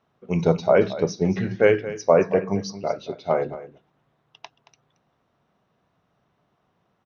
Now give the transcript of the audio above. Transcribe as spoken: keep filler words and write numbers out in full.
Unterteilt das Winkelfeld in zwei deckungsgleiche Teile.